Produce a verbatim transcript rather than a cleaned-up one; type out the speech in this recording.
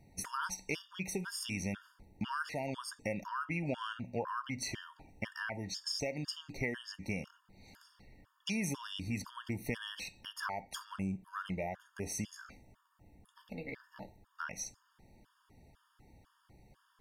In the last eight weeks of the season, Marshawn was an R B one or R B two and averaged seventeen carries a game. Easily, he's going to finish a top twenty running back this season. Can you agree with that? Nice.